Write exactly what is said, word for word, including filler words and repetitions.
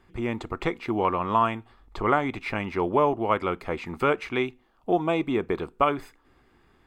V P N to protect you while online, to allow you to change your worldwide location virtually, or maybe a bit of both.